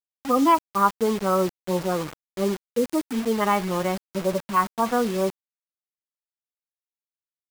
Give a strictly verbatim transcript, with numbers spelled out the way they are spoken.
one that often goes overlooked, and this is something that I've noticed over the past several years